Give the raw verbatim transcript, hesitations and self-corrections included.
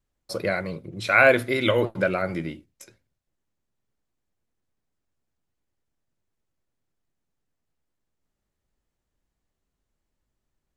يعني مش عارف ايه العقدة اللي عندي دي.